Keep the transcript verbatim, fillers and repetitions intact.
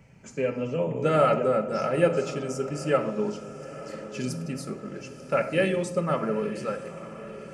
Что я нажал? Да, я... да, да. А я-то через обезьяну должен. Через птицу, конечно. Так, я ее устанавливаю сзади.